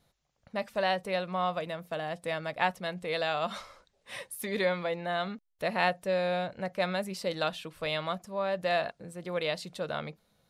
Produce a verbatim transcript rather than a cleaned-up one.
megfeleltél ma, vagy nem feleltél meg, átmentél-e a szűrőn, vagy nem. Tehát nekem ez is egy lassú folyamat volt, de ez egy óriási csoda,